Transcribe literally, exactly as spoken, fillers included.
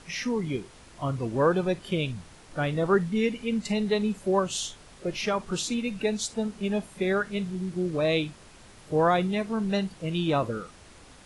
assure you, on the word of a king, that I never did intend any force, but shall proceed against them in a fair and legal way, for I never meant any other.